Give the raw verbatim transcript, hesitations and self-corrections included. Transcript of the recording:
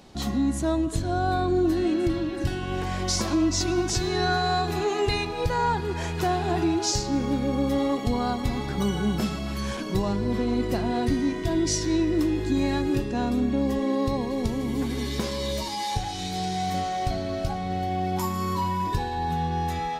天苍苍，双亲情你人，甲你相活苦，我要甲你同心行同路。